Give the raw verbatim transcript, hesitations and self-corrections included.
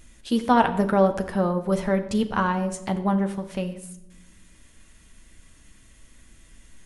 He thought of the girl at the cove with her deep eyes and wonderful face.